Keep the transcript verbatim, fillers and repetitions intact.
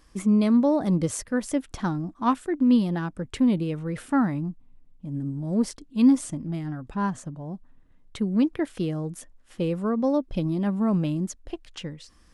His nimble and discursive tongue offered me an opportunity of referring, in the most innocent manner possible, to Winterfield's favorable opinion of Romayne's pictures.